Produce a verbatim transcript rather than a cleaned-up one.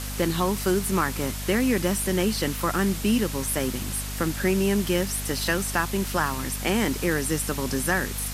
Then Whole Foods Market. They're your destination for unbeatable savings. From premium gifts to show-stopping flowers and irresistible desserts.